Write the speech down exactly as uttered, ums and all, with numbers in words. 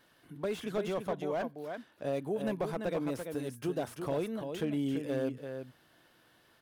Bo jeśli chodzi, Bo jeśli o, fabułę, chodzi o fabułę, głównym bohaterem, głównym bohaterem jest Judas Coin, czyli, czyli